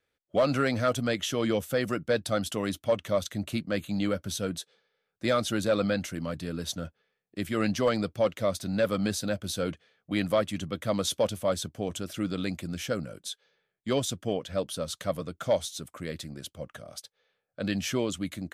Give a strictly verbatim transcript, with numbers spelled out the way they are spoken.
Wondering how to make sure your favorite Bedtime Stories podcast can keep making new episodes? The answer is elementary, my dear listener. If you're enjoying the podcast and never miss an episode, we invite you to become a Spotify supporter through the link in the show notes. Your support helps us cover the costs of creating this podcast and ensures we can